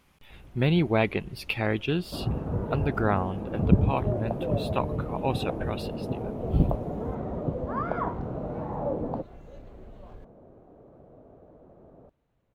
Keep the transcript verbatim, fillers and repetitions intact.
Many wagons, carriages, underground and departmental stock are also processed here.